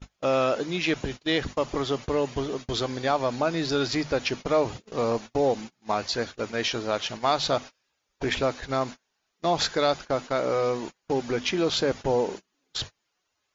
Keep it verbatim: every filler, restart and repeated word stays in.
Uh, nižje pri tleh pa pravzaprav bo, bo zamenjava manj izrazita, čeprav uh, bo malce hladnejša zračna masa prišla k nam. No, skratka, ka, uh, pooblačilo se je po